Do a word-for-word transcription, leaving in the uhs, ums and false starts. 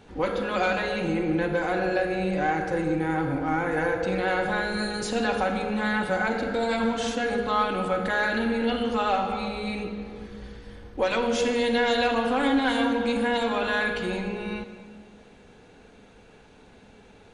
واتل عليهم نبأ الذي آتيناه آياتنا فانسلخ منها فأتبعه الشيطان فكان من الغاوين ولو شئنا لرفعناه بها ولكن